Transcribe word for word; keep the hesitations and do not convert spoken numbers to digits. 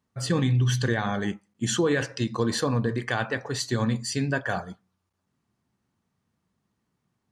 Azioni industriali, i suoi articoli sono dedicati a questioni sindacali.